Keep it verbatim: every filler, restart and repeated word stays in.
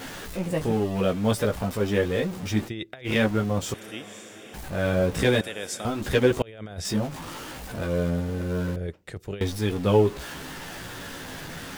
Exactement. Pour la, moi, c'était la première fois que j'y allais. J'ai été agréablement surpris. Euh, très intéressant, une très belle programmation. Euh, que pourrais-je dire d'autre?